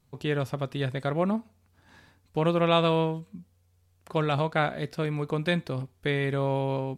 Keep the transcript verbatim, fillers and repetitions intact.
quiero zapatillas de carbono. Por otro lado, con las Hoka estoy muy contento, pero